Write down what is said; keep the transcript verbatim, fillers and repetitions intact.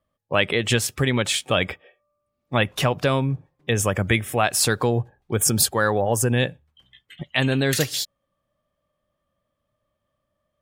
Like it just pretty much like like Kelp Dome is like a big flat circle with some square walls in it, and then there's a